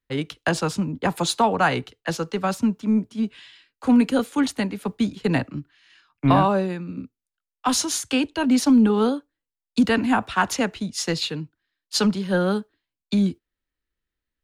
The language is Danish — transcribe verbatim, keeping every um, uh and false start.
ikke. Altså sådan, jeg forstår dig ikke. Altså det var sådan, de, de kommunikerede fuldstændig forbi hinanden. Ja. Og, øhm, og så skete der ligesom noget i den her parterapi-session, som de havde i